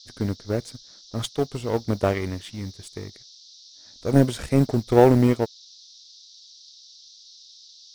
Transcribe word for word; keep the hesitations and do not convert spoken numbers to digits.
te kunnen kwetsen, dan stoppen ze ook met daar energie in te steken. Dan hebben ze geen controle meer op